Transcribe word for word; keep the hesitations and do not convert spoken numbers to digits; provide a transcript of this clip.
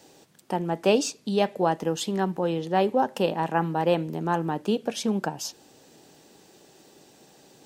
Tanmateix, hi ha quatre o cinc ampolles d'aigua que arrambarem demà al matí per si un cas.